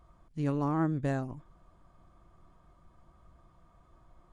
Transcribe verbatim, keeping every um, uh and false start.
the alarm bell,